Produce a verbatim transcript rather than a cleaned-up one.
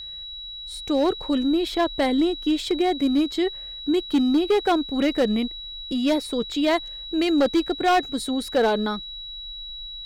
Store खु'ल्लने शा पैह्लें किश गै दिनें च में किन्ने गै कम्म पूरे करने न, इ'यै सोचियै में मती घबराट मसूस करा 'रना आं।